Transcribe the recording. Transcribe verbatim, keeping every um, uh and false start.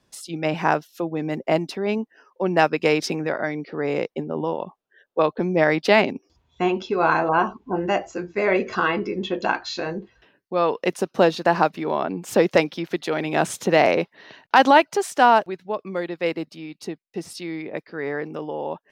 you may have for women entering or navigating their own career in the law. Welcome, Mary Jane. Thank you, Isla, and that's a very kind introduction. Well, it's a pleasure to have you on, so thank you for joining us today. I'd like to start with what motivated you to pursue a career in the law.